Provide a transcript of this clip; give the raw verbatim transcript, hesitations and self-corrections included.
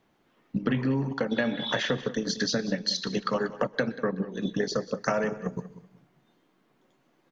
Bhrigu condemned Ashwapati's descendants to be called Pattan Prabhu in place of the Thare Prabhu.